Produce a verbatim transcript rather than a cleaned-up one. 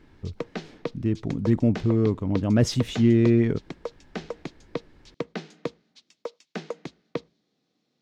Dès, dès qu'on peut, comment dire, massifier...